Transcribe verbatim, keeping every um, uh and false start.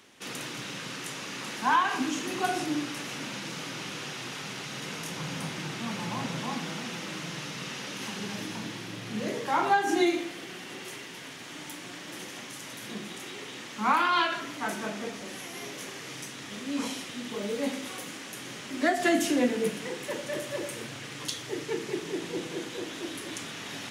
হ্যাঁ দুষ্টুমি করছি কামড়াচ্ছি হাত কাট কাট করছে ইস কি করে রে ড্রেসটাই ছিঁড়ে নেবে